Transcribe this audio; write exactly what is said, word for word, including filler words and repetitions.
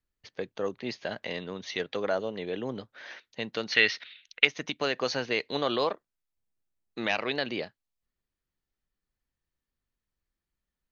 espectro autista en un cierto grado, nivel uno. Entonces, este tipo de cosas de un olor me arruina el día.